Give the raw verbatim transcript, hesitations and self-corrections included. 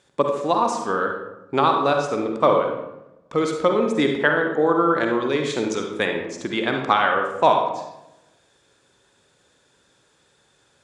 But the philosopher, not less than the poet, postpones the apparent order and relations of things to the empire of thought.